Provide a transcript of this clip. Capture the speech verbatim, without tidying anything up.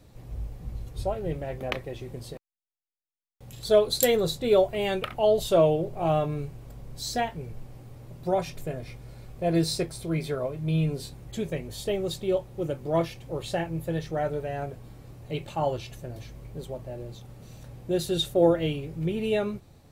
Slightly magnetic, as you can see. So stainless steel, and also um, satin, brushed finish. That is six three zero. It means two things. Stainless steel with a brushed or satin finish rather than a polished finish is what that is. This is for a medium